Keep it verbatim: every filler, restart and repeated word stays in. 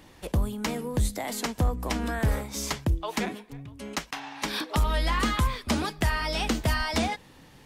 Hoy me gustas un poco más. Okay. Hola, ¿cómo tal?